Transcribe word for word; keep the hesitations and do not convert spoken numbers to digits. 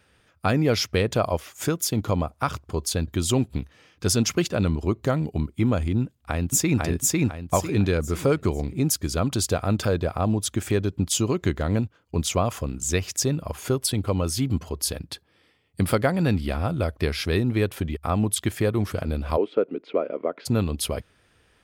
Ein Jahr später auf vierzehn Komma acht Prozent gesunken. Das entspricht einem Rückgang um immerhin ein Zehntel. Auch in der Bevölkerung insgesamt ist der Anteil der Armutsgefährdeten zurückgegangen, und zwar von sechzehn auf vierzehn Komma sieben Prozent. Im vergangenen Jahr lag der Schwellenwert für die Armutsgefährdung für einen Haushalt mit zwei Erwachsenen und zwei